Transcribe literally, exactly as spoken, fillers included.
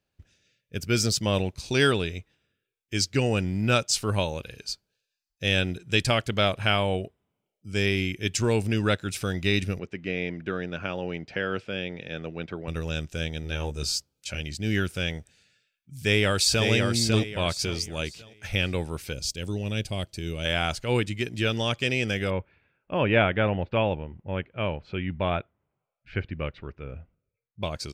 its business model clearly is going nuts for holidays. And they talked about how they it drove new records for engagement with the game during the Halloween Terror thing and the Winter Wonderland thing, and now this Chinese New Year thing. They are selling they are loot boxes selling, like selling. hand over fist. Everyone I talk to, I ask, oh, did you get did you unlock any? And they go, oh, yeah, I got almost all of them. I'm like, oh, so you bought fifty bucks worth of boxes